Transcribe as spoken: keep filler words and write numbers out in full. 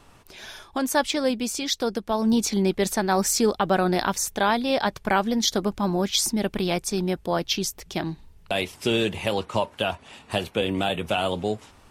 Он сообщил эй би си, что дополнительный персонал сил обороны Австралии отправлен, чтобы помочь с мероприятиями по очистке. A third helicopter has been made available.